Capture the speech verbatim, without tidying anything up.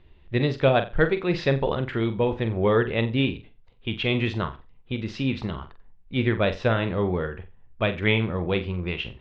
Then is God perfectly simple and true both in word and deed. He changes not, he deceives not, either by sign or word, by dream or waking vision.